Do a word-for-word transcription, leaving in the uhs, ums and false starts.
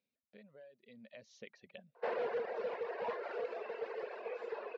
Been read in S six again.